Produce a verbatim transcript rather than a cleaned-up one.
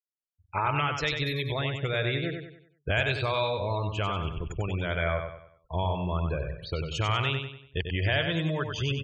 I'm not taking any blame for that either. That is all on Johnny for pointing that out on Monday. So, Johnny, if you have any more Gene